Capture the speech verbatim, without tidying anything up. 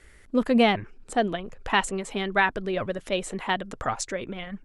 "Look again," said Link, passing his hand rapidly over the face and head of the prostrate man.